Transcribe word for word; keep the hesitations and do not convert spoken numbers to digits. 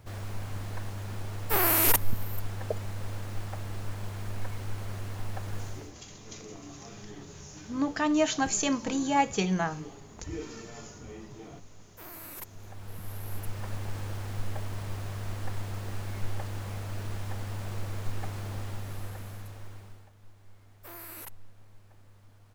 Ну, конечно, всем приятельно.